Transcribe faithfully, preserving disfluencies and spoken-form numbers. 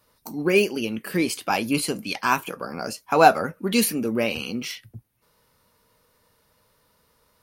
greatly increased by use of the afterburners, however, reducing the range.